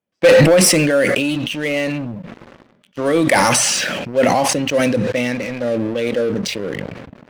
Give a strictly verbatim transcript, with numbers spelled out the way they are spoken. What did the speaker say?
Boy singer Adrian Drogas would often join the band in their later material.